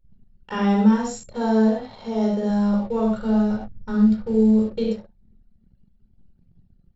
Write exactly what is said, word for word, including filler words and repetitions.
I must head work onto it.